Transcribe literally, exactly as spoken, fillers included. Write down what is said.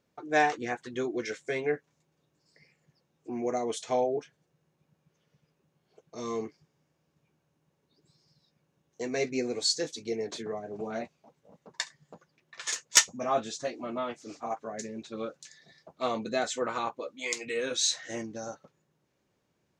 that, you have to do it with your finger, from what I was told. Um, it may be a little stiff to get into right away, but I'll just take my knife and pop right into it. Um, but that's where the hop-up unit is, and uh,